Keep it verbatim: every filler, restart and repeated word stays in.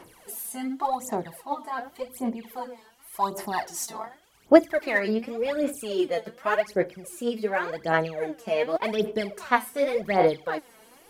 simple, sort of folds out, fits in beautifully, folds flat to store. With Prepera, you can really see that the products were conceived around the dining room table, and they've been tested and vetted by